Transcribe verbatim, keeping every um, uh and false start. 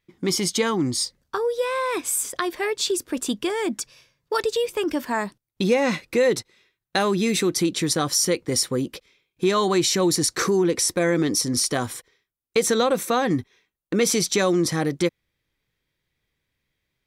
Missus Jones. Oh, yes. I've heard she's pretty good. What did you think of her? Yeah, good. Our usual teacher's off sick this week. He always shows us cool experiments and stuff. It's a lot of fun. Missus Jones had a different...